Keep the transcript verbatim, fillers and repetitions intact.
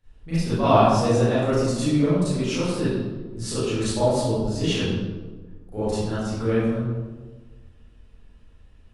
Mister Barr says that Everett is too young to be trusted in such a responsible position, quoting Nancy Graveman.